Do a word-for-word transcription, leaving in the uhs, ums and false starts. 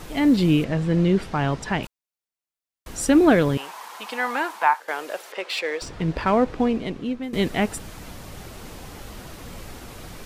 N G as the new file type. Similarly, you can remove background of pictures in PowerPoint and even in Excel.